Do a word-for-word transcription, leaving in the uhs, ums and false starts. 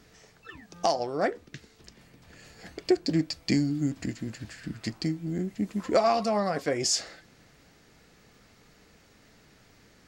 Alright. Oh, darn my face.